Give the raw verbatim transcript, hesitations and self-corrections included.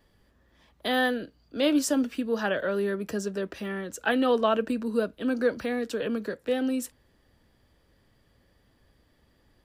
And maybe some people had it earlier because of their parents. I know a lot of people who have immigrant parents or immigrant families.